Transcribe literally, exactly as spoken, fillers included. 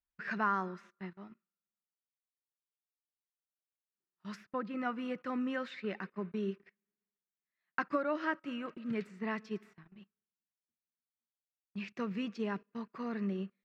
chválospevom. Hospodinovi je to milšie ako bík, ako rohatý juhnec s raticami. Nech to vidia pokorní,